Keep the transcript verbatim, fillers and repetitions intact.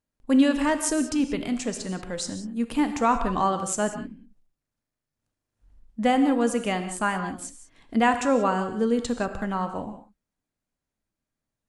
When you have had so deep an interest in a person, you can't drop him all of a sudden. Then there was again silence, and after a while Lily took up her novel.